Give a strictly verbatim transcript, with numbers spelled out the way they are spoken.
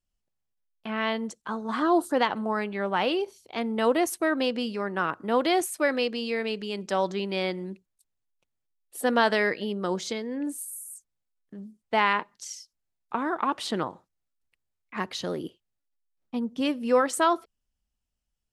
and allow for that more in your life, and notice where maybe you're not. Notice where maybe you're maybe indulging in some other emotions that are optional, actually, and give yourself